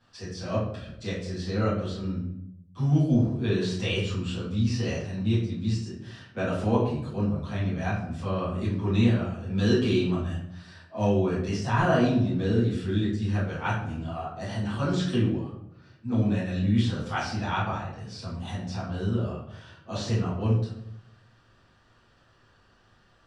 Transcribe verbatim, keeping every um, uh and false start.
sætte sig op, Jack Teixeira, på sådan en guru øh, status og vise, at han virkelig vidste, hvad der foregik rundt omkring i verden for at imponere medgamerne. Og øh, det starter egentlig med, ifølge de her beretninger, at han håndskriver nogle analyser fra sit arbejde, som han tager med og, og sender rundt.